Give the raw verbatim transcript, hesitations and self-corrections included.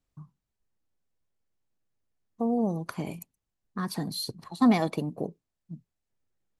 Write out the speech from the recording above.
哦，OK，阿成是好像没有听过。嗯